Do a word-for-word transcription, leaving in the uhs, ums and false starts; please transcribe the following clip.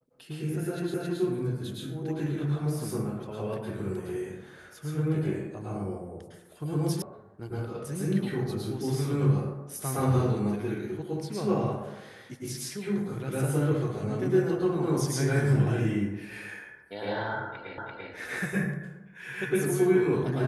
経済状況によって自動的にパフォーマンスもなんか変わってくるので、それを見て、あの、このちなんか全教科受講するのがスタンダードになってるけど、こっちはいち教科プラスアルファかなみたいなところの違いもあり、いやー、そういうのを